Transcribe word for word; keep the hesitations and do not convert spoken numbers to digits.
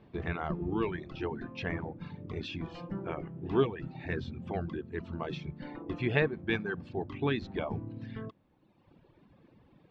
and I really enjoy her channel, and she's uh, really has informative information. If you haven't been there before, please go.